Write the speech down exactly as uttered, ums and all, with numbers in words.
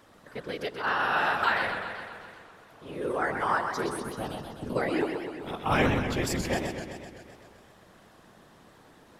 Quickly to, uh, hi. You are not Jason Kennedy. Who are you? Uh, I am Jason Kennedy.